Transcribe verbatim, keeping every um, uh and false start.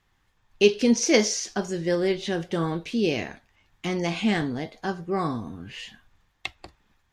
It consists of the village of Dompierre and the hamlet of Granges.